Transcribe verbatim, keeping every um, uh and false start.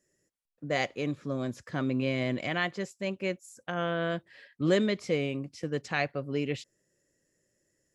that influence coming in. And I just think it's uh, limiting to the type of leadership